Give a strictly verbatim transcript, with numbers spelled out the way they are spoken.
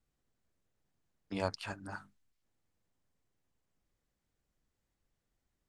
Yelkenle.